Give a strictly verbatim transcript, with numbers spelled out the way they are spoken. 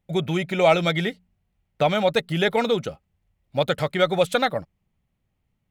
ମୁଁ ଦୁଇ କିଲୋ ଆଳୁ ମାଗିଲି, ତମେ ମତେ କିଲେ କ'ଣ ଦଉଚ? ମତେ ଠକିବାକୁ ବସିଚ ନା କ'ଣ?